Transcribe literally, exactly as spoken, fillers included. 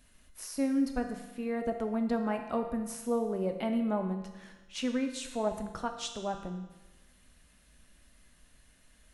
Consumed by the fear that the window might open slowly at any moment, she reached forth and clutched the weapon.